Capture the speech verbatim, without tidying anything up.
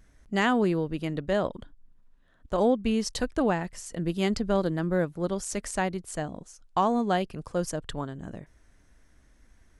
Now we will begin to build. The old bees took the wax and began to build a number of little six-sided cells, all alike and close up to one another.